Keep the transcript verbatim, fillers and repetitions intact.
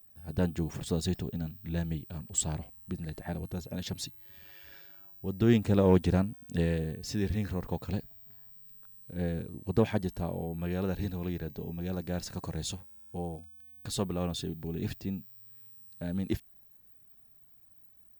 haddaan joogo fursada sayto inaan laamay aan u saaro bidnillaahi tacaala wadadaas Cali Shamsi wadooyin kale oo jiraan sidii ring road oo kale wado waxa jirta oo magaalada Ring Road la yiraahdo oo magaalada Gaarisa ka koreyso oo ka soo bilaabanayso boole iftiin aamin